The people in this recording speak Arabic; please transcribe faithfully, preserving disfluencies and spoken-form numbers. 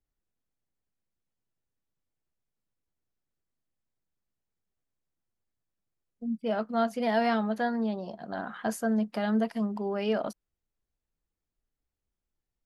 انتي اقنعتيني قوي عامة. يعني انا حاسة ان الكلام ده كان جوايا اصلا.